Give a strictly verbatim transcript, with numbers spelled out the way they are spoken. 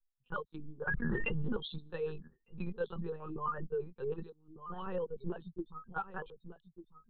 Chelsea record, and you know she's saying you get something online, so you can get it wild as much as we talk about as much as we talk